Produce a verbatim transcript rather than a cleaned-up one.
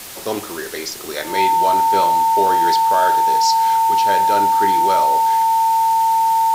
film career, basically. I made one film four years prior to this, which had done pretty well.